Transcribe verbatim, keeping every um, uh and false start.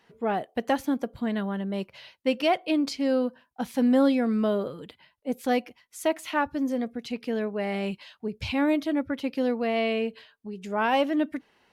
Right. But that's not the point I want to make. They get into a familiar mode. It's like sex happens in a particular way. We parent in a particular way. We drive in a particular